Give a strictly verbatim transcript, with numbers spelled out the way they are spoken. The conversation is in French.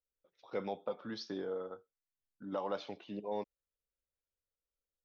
Vraiment pas plus. Et euh, la relation client,